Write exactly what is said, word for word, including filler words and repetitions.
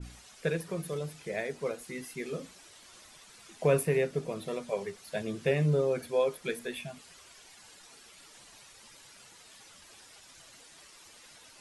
tres consolas que hay, por así decirlo, ¿cuál sería tu consola favorita? O sea, Nintendo, Xbox, PlayStation.